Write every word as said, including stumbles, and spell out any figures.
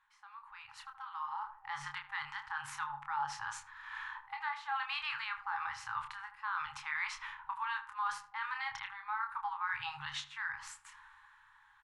some acquaintance with the law as a defendant on civil process, and I shall immediately apply myself to the commentaries of one of the most eminent and remarkable of our English jurists.